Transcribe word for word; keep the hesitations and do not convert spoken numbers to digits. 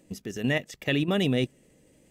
Miz Bissonette, Kelly Moneymaker.